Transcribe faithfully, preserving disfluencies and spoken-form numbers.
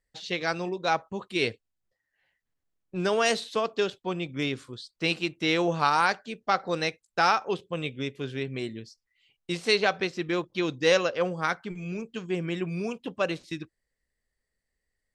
chegar no lugar. Por quê? Não é só ter os poniglifos, tem que ter o hack para conectar os poniglifos vermelhos. E você já percebeu que o dela é um hack muito vermelho, muito parecido